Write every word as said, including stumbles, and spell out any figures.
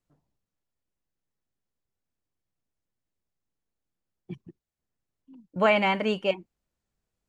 Bueno, Enrique.